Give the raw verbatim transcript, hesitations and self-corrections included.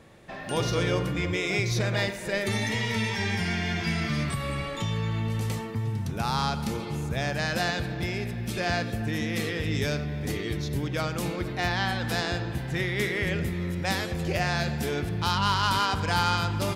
Mosolyogni mégsem egyszerű, látod, szerelem, mit tettél, jöttél, s ugyanúgy elmentél, nem kell több ábrándot.